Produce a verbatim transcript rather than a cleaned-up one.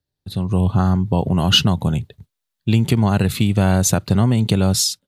رو هم با اون آشنا کنید. لینک معرفی و ثبت نام این کلاس